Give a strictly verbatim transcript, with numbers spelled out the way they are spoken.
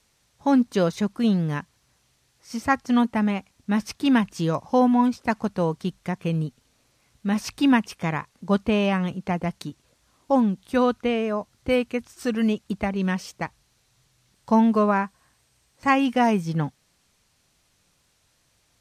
本庁職員が視察のため益城町を訪問したことをきっかけに、益城町からご提案いただき、本協定を締結するに至りました。今後は災害時の